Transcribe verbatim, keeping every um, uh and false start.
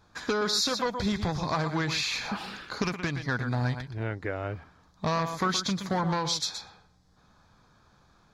There are several people I wish could have been here tonight. Oh, God. Uh, first and foremost,